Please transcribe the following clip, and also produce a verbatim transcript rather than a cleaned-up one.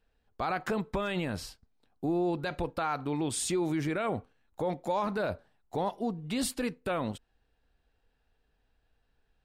Para campanhas, o deputado Lucílvio Girão concorda com o Distritão.